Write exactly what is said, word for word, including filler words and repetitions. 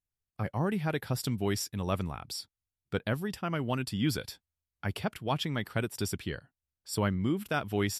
I already had a custom voice in Eleven Labs, but every time I wanted to use it, I kept watching my credits disappear. So I moved that voice